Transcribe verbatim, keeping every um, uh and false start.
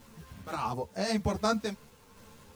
Bravo, è importante